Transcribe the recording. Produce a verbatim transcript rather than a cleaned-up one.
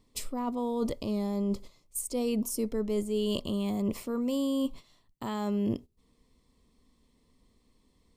traveled and stayed super busy. And for me, um,